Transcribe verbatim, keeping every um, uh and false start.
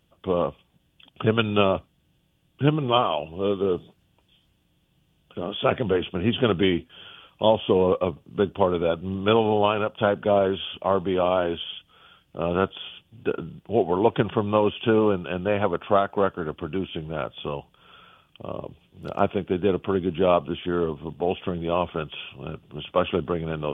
uh, him and uh, him and Lau, uh, the uh, second baseman, he's going to be also a, a big part of that. Middle of the lineup type guys, R B Is. Uh, that's th- what we're looking from those two, and, and they have a track record of producing that. So um, I think they did a pretty good job this year of bolstering the offense, especially bringing in